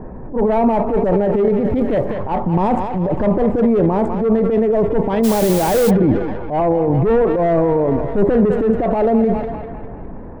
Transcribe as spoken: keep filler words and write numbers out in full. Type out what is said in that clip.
programme आपको करना चाहिए कि ठीक है आप मास्क कंपलसरी है, मास्क जो नहीं पहनेगा उसको फाइन मारेंगे, आई एग्री, जो सोशल डिस्टेंस का पालन नहीं